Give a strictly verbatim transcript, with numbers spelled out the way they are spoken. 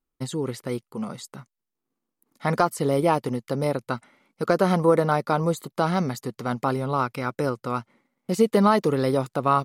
suurista ikkunoista. Hän katselee jäätynyttä merta, joka tähän vuoden aikaan muistuttaa hämmästyttävän paljon laakeaa peltoa, ja sitten laiturille johtavaa